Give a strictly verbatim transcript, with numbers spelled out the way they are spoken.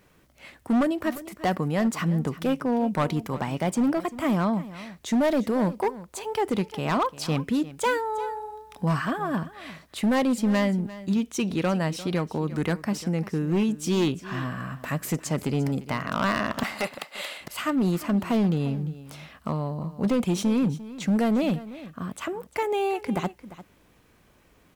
굿모닝 팝스 듣다 보면 잠도 깨고 머리도 맑아지는 것 같아요. 주말에도 꼭 챙겨 들을게요. 지엠피 짱! 와, 주말이지만 일찍 일어나시려고 노력하시는 그 의지, 아, 박수 쳐드립니다. 와. 삼이삼팔 님, 어, 오늘 대신 중간에 어, 잠깐의 그 낮,